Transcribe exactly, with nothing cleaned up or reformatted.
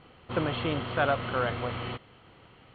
the machine set up correctly.